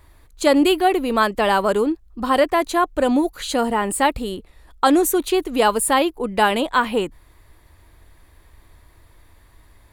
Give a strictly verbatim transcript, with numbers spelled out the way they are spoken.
चंदीगड विमानतळावरून भारताच्या प्रमुख शहरांसाठी अनुसूचित व्यावसायिक उड्डाणे आहेत.